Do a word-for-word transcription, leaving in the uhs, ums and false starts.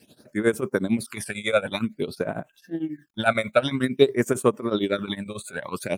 a partir de eso tenemos que seguir adelante. O sea, Sí. lamentablemente esa es otra realidad de la industria. O sea,